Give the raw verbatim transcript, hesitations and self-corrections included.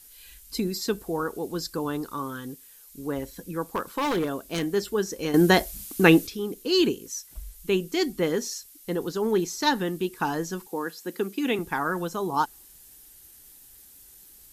to support what was going on with your portfolio. And this was in the nineteen eighties. They did this, and it was only seven because, of course, the computing power was a lot